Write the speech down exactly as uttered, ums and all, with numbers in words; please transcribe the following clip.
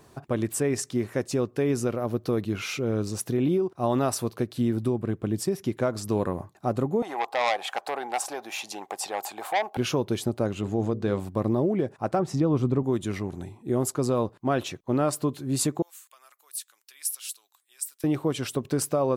Полицейский хотел тейзер, а в итоге ш, застрелил. А у нас вот какие добрые полицейские, как здорово. А другой его товарищ, который на следующий день потерял телефон, пришел точно так же в ОВД в Барнауле, а там сидел уже другой дежурный. И он сказал: мальчик, у нас тут висяков по наркотикам триста штук. Если ты не хочешь, чтобы ты стал